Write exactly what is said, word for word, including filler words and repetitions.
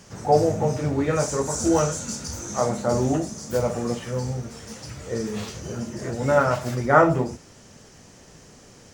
cómo contribuían las tropas cubanas a la salud de la población, eh, en una, fumigando